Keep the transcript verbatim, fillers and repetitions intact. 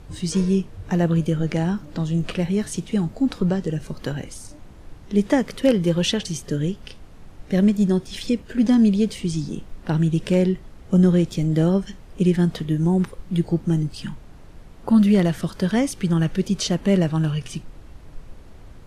fusillés à l'abri des regards dans une clairière située en contrebas de la forteresse. L'état actuel des recherches historiques permet d'identifier plus d'un millier de fusillés, parmi lesquels Honoré Etienne d'Orve et les vingt-deux membres du groupe Manouchian. Conduits à la forteresse, puis dans la petite chapelle avant leur exécution,